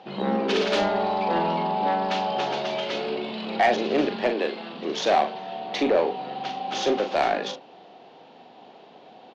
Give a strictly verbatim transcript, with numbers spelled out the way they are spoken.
As an independent himself, Tito sympathized